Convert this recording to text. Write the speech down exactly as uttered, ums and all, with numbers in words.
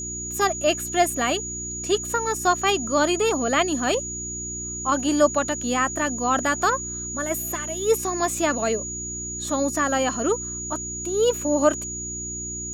अमृतसर एक्सप्रेसलाई ठिकसँग सफाइ गरिँदै होला नि है? अघिल्लो पटक यात्रा गर्दा त मलाई साह्रै समस्या भयो। शौचालयहरू अति फोहोर थिए।